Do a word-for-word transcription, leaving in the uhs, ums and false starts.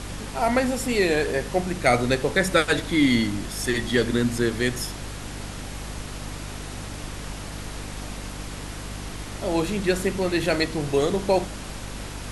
Ah, mas assim, é, é complicado, né? Qualquer cidade que cedia grandes eventos. Ah, hoje em dia, sem planejamento urbano, qualquer